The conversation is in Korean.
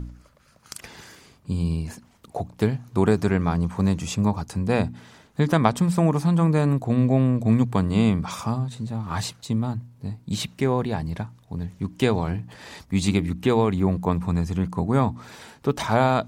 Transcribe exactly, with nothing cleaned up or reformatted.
이 곡들, 노래들을 많이 보내주신 것 같은데 일단 맞춤송으로 선정된 공공공육 번님 아 진짜 아쉽지만 네, 이십 개월이 아니라 오늘 육 개월 뮤직앱 육 개월 이용권 보내드릴 거고요. 또 다